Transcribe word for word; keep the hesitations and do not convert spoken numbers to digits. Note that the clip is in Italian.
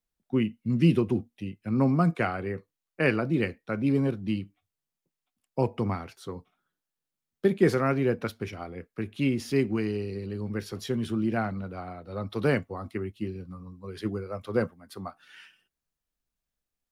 cui invito tutti a non mancare, è la diretta di venerdì otto marzo. Perché sarà una diretta speciale? Per chi segue le conversazioni sull'Iran da, da tanto tempo, anche per chi non, non le segue da tanto tempo, ma insomma